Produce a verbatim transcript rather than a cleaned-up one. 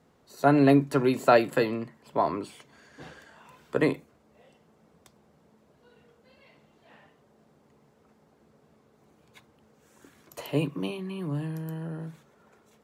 Send link to recycling swamps. But it... Take me anywhere.